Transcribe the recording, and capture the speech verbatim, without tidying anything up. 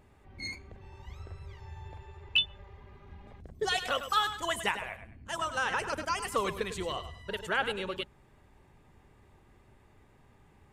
Like a fuck to a zapper! I won't lie, I thought the dinosaur would finish you off. But if trapping you will get...